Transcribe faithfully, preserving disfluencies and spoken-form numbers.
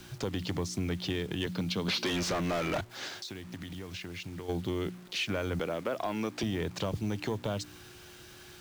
tabii ki basındaki yakın çalıştığı insanlarla, sürekli bilgi alışverişinde olduğu kişilerle beraber anlatıyı, etrafındaki o pers